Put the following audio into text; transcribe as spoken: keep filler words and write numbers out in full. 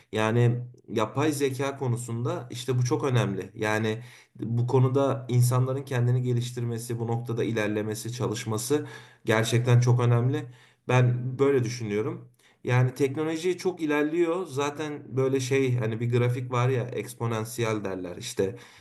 Yani yapay zeka konusunda işte bu çok önemli. Yani bu konuda insanların kendini geliştirmesi, bu noktada ilerlemesi, çalışması gerçekten çok önemli. Ben böyle düşünüyorum. Yani teknoloji çok ilerliyor. Zaten böyle şey hani bir grafik var ya eksponansiyel derler işte.